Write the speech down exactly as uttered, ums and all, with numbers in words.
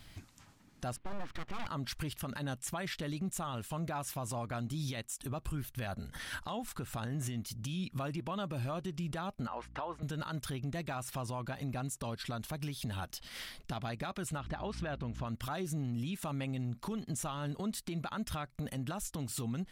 Das Bundeskartellamt spricht von einer zweistelligen Zahl von Gasversorgern, die jetzt überprüft werden. Aufgefallen sind die, weil die Bonner Behörde die Daten aus tausenden Anträgen der Gasversorger in ganz Deutschland verglichen hat. Dabei gab es nach der Auswertung von Preisen, Liefermengen, Kundenzahlen und den beantragten Entlastungssummen